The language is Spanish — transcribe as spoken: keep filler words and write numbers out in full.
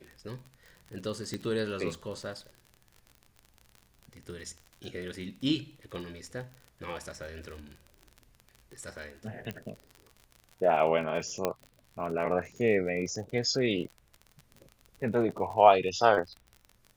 ¿no? Entonces, si tú eres las sí. dos cosas, si tú eres ingeniero civil y economista, no, estás adentro. Estás adentro. Ya, bueno, eso... No, la verdad es que me dices eso y siento que cojo aire, ¿sabes?